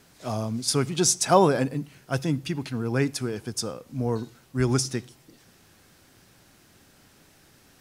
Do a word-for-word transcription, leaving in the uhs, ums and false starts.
Um, so if you just tell it, and, and I think people can relate to it if it's a more realistic